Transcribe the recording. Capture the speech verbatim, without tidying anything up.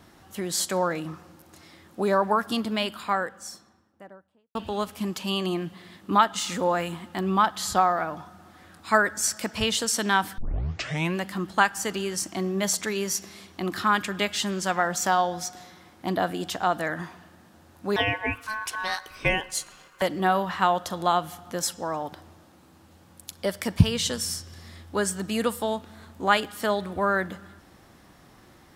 through story. We are working to make hearts that are capable of containing much joy and much sorrow, hearts capacious enough to contain the complexities and mysteries and contradictions of ourselves and of each other. We are hearts that know how to love this world. If capacious was the beautiful, light-filled word